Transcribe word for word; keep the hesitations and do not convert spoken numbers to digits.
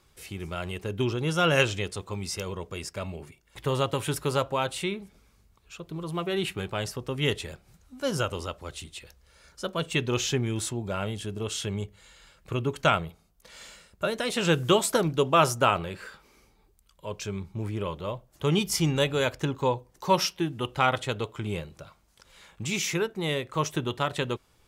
firmy, a nie te duże, niezależnie co Komisja Europejska mówi. Kto za to wszystko zapłaci? Już o tym rozmawialiśmy, państwo to wiecie. Wy za to zapłacicie. Zapłacicie droższymi usługami czy droższymi produktami. Pamiętajcie, że dostęp do baz danych, o czym mówi RODO, to nic innego jak tylko koszty dotarcia do klienta. Dziś średnie koszty dotarcia do